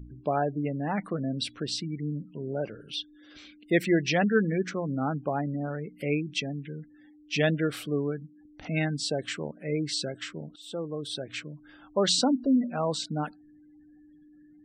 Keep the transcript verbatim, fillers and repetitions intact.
by the acronym's preceding letters. If you're gender-neutral, non-binary, agender, gender-fluid, pansexual, asexual, solosexual, or something else not